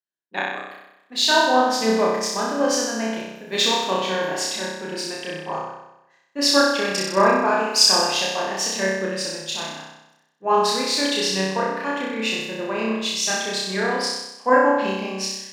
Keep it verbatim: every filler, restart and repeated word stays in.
Now, Michelle Wong's new book is Mandalas in the Making, The Visual Culture of Esoteric Buddhism at Dunhuang. This work joins a growing body of scholarship on esoteric Buddhism in China. Wong's research is an important contribution for the way in which she centers murals, portable paintings,